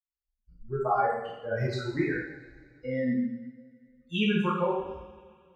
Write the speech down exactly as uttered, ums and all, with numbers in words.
revived uh, his career. And even for Kobe,